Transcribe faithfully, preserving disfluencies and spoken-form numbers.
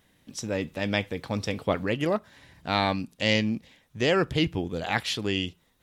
so they, they make their content quite regular. Um, and there are people that actually